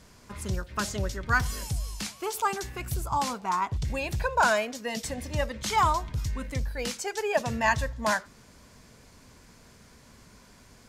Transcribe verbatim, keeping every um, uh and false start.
and you're fussing with your brushes. This liner fixes all of that. We've combined the intensity of a gel with the creativity of a magic marker.